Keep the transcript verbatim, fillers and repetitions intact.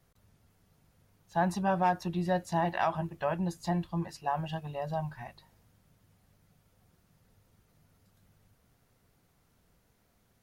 Sansibar war zu dieser Zeit auch ein bedeutendes Zentrum islamischer Gelehrsamkeit.